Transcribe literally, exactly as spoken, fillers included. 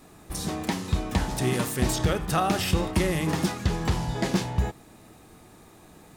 Tí a fin scotáisiil géing